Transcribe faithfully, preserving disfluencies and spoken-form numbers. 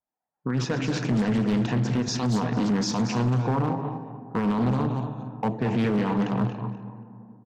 Researchers can measure the intensity of sunlight using a sunshine recorder, chronometer, or perheliometer.